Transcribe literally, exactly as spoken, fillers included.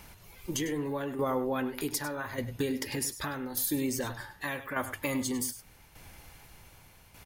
During World War One, Itala had built Hispano-Suiza aircraft engines.